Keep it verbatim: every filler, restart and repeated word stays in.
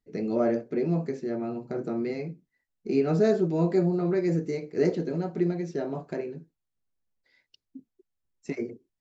Tengo varios primos que se llaman Oscar también. Y no sé, supongo que es un nombre que se tiene. De hecho, tengo una prima que se llama Oscarina. Sí.